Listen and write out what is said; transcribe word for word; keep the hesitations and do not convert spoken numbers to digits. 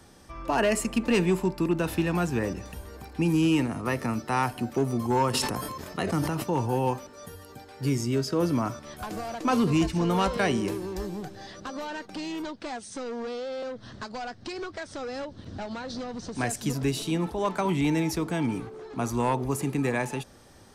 Parece que previu o futuro da filha mais velha. Menina, vai cantar que o povo gosta, vai cantar forró, dizia o seu Osmar. Mas o ritmo não atraía. Agora quem não quer sou eu, agora quem não quer sou eu, é o mais novo sucesso. Mas quis o destino colocar o gênero em seu caminho. Mas logo você entenderá essa história.